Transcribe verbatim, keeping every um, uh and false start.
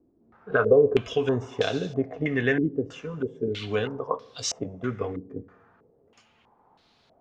La banque provinciale décline l'invitation de se joindre à ces deux banques.